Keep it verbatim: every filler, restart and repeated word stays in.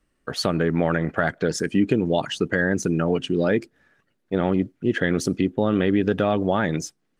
or Sunday morning practice, if you can watch the parents and know what you like, you know, you, you train with some people and maybe the dog whines.